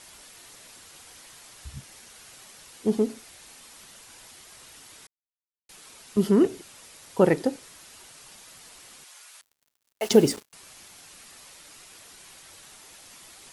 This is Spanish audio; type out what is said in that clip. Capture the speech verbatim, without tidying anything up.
Ujú. Ujú. Correcto. El chorizo.